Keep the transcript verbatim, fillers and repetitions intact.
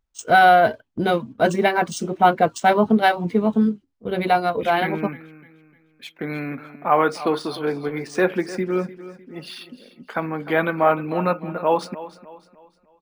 Äh, ne, also wie lange hattest du geplant gehabt? Zwei Wochen, drei Wochen, vier Wochen oder wie lange oder Ich eine Woche? bin, ich bin arbeitslos, deswegen bin ich sehr flexibel. Ich kann mir gerne mal einen Monat rausnehmen.